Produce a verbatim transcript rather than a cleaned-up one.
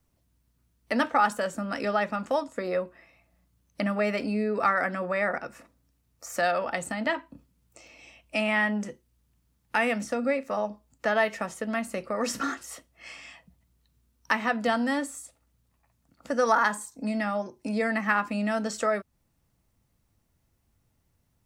in the process and let your life unfold for you in a way that you are unaware of. So I signed up. And I am so grateful that I trusted my sacral response. I have done this for the last, you know, year and a half, and you know the story.